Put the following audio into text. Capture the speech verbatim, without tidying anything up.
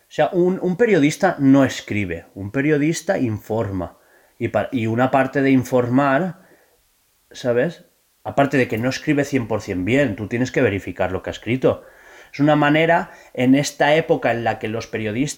O sea, un, un periodista no escribe, un periodista informa. Y, para, y una parte de informar, ¿sabes? Aparte de que no escribe cien por ciento bien, tú tienes que verificar lo que ha escrito. Es una manera, en esta época en la que los periodistas